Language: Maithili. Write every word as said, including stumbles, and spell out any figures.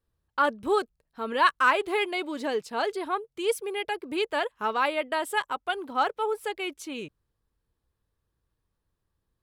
अद्भुत! हमरा आइ धरि नहि बूझल छल जे हम तीस मिनटक भीतर हवाई अड्डासँ अपन घर पहुँचि सकैत छी।